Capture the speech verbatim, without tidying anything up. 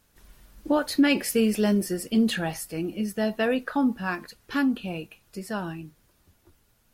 What makes these lenses interesting is their very compact "pancake" design.